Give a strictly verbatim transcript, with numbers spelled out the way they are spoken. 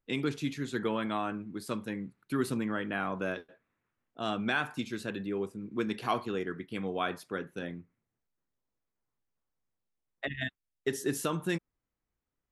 English teachers are going on with something through something right now that uh, math teachers had to deal with when the calculator became a widespread thing. And it's it's something